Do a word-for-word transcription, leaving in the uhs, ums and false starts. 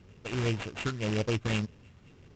It was certainly everything